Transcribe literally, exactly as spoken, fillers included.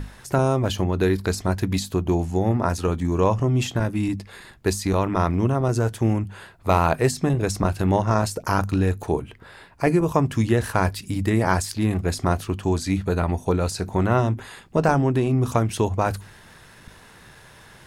و شما دارید قسمت بیست و دوم از رادیو راه رو میشنوید. بسیار ممنونم ازتون و اسم این قسمت ما هست عقل کل. اگه بخوام توی یه خط ایده اصلی این قسمت رو توضیح بدم و خلاصه کنم، ما در مورد این میخوایم صحبت